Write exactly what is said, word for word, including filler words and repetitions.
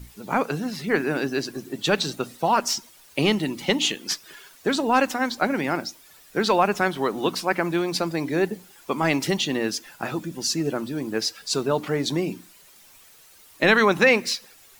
The Bible, this is here, it judges the thoughts and intentions. There's a lot of times, I'm going to be honest, there's a lot of times where it looks like I'm doing something good, but my intention is, I hope people see that I'm doing this so they'll praise me. And everyone thinks,